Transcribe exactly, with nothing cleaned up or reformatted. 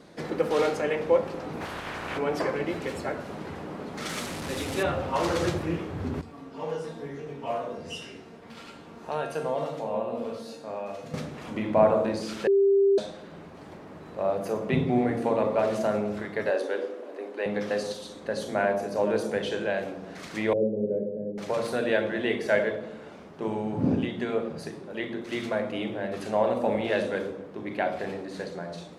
Put the phone on silent mode. And once you're ready, get started. Aditya, how does it feel? How does it feel to be part of this? Uh, it's an honor for all of us uh, to be part of this. Uh, it's a big moment for Afghanistan cricket as well. I think playing a test test match is always special, and we all know that. And personally, I'm really excited to lead the lead, lead my team, and it's an honor for me as well to be captain in this test match.